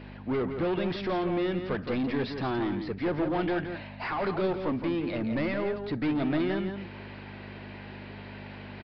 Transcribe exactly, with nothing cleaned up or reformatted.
We're building strong men for dangerous times. Have you ever wondered how to go from being a male to being a man?